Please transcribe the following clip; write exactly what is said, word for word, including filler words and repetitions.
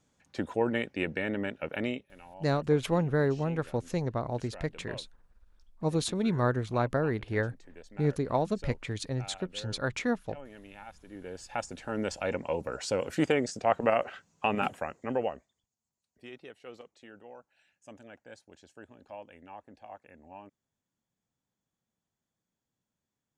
to coordinate the abandonment of any and all. Now, there's one very wonderful thing about all these pictures. Although so many martyrs lie buried here, nearly all the pictures and inscriptions are cheerful. Telling him he has to do this, has to turn this item over. So a few things to talk about on that front. Number one, if the A T F shows up to your door, something like this, which is frequently called a knock and talk in law